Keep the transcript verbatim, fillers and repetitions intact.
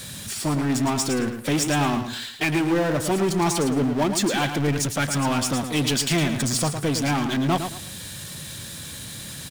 Fundraise monster face down, and then where the Fundraise monster would want to activate its effects and all that stuff, it just can't because it's fucking face down, and enough